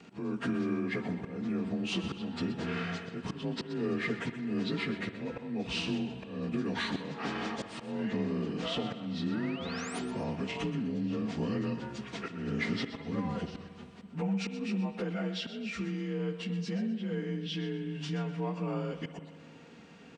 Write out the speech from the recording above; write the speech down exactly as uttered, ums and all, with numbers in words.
euh, que j'accompagne vont se présenter et présenter euh, chacune et chacun un morceau euh, de leur choix afin de s'organiser un petit tour du monde. Voilà, et je laisse la parole à mon groupe. Bonjour, je m'appelle Aïcha, je suis euh, tunisienne, je, je viens voir euh,